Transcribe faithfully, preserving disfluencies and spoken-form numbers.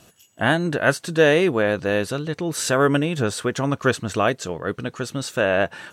And as today, where there's a little ceremony to switch on the Christmas lights or open a Christmas fair,